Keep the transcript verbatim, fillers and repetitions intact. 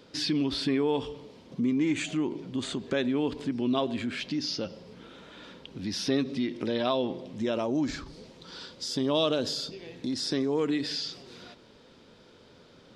Senhor Ministro do Superior Tribunal de Justiça, Vicente Leal de Araújo, senhoras e senhores